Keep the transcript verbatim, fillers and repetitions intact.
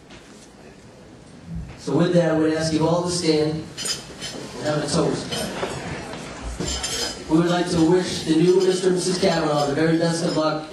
So with that, we're going to ask you all to stand and have a toast. We would like to wish the new Mister and Missus Kavanaugh the very best of luck